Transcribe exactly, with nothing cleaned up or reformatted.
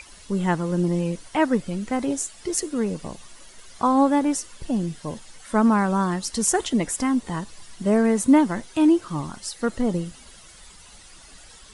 We have eliminated everything that is disagreeable, all that is painful, from our lives to such an extent that there is never any cause for pity.